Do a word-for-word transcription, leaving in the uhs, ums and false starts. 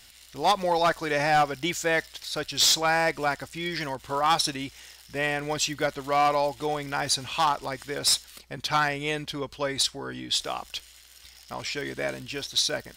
a lot more likely to have a defect such as slag, lack of fusion, or porosity than once you've got the rod all going nice and hot like this and tying into a place where you stopped. I'll show you that in just a second.